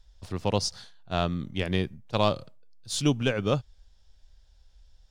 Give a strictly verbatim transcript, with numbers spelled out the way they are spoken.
في الفرص. يعني ترى اسلوب لعبه